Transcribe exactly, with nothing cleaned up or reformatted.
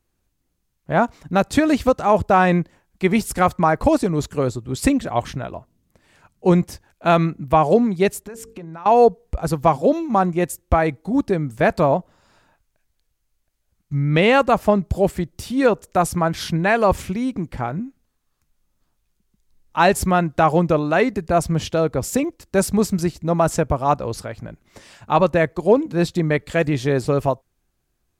Ja? Natürlich wird auch dein Gewichtskraft mal Cosinus größer, du sinkst auch schneller. Und ähm, warum jetzt das genau, also warum man jetzt bei gutem Wetter mehr davon profitiert, dass man schneller fliegen kann, als man darunter leidet, dass man stärker sinkt, das muss man sich nochmal separat ausrechnen. Aber der Grund, das ist die McCreddysche